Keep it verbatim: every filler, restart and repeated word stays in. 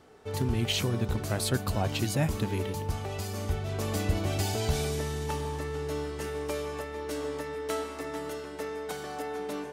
to make sure the compressor clutch is activated.